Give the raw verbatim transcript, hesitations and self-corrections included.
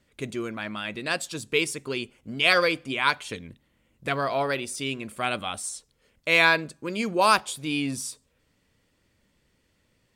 can do in my mind. And that's just basically narrate the action that we're already seeing in front of us. And when you watch these